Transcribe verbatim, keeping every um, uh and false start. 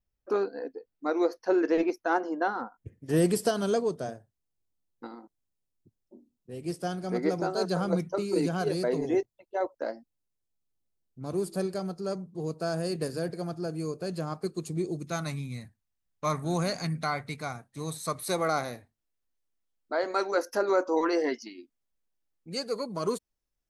तो मरुस्थल रेगिस्तान ही ना। रेगिस्तान अलग होता है। हाँ, रेगिस्तान का मतलब होता है जहाँ मिट्टी, जहाँ रेत हो। रेत में क्या उगता है? मरुस्थल का मतलब होता है, डेजर्ट का मतलब ये होता है जहाँ पे कुछ भी उगता नहीं है, और वो है अंटार्कटिका जो सबसे बड़ा है। भाई मरुस्थल वह थोड़े है जी। ये देखो मरु